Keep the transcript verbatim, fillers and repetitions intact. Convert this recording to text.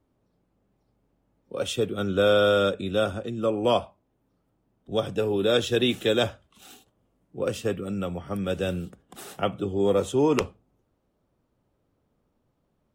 وأشهد أن لا إله إلا الله وحده لا شريك له وأشهد أن محمدا عبده ورسوله